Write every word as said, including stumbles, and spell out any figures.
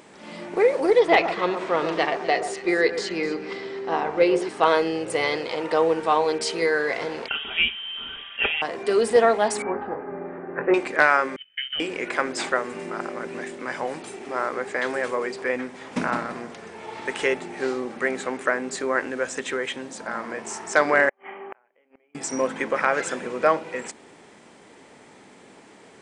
Where, where does that come from, that, that spirit to uh, raise funds and, and go and volunteer and uh, those that are less fortunate? I think um, it comes from uh, my, my home, uh, my family. I've always been um, the kid who brings home friends who aren't in the best situations. Um, it's somewhere in me, so most people have it, some people don't. It's